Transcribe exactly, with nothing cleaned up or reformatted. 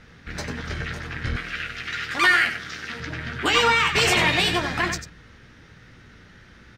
Come on! Where you at? These are illegal and